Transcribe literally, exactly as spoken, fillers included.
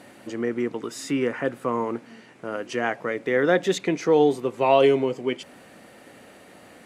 You may be able to see a headphone uh, jack right there. That just controls the volume with which